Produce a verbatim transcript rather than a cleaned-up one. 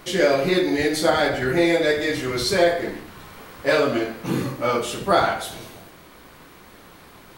shell hidden inside your hand, that gives you a second element of surprise.